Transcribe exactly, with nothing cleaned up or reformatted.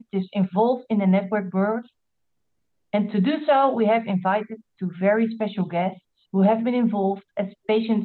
is involved in the network world. And to do so, we have invited two very special guests who have been involved as patient